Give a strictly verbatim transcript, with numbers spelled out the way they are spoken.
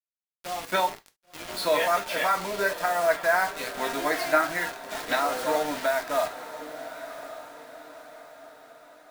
Phil, so if I, if I move that tire like that, where the weights are down here, now it's rolling back up.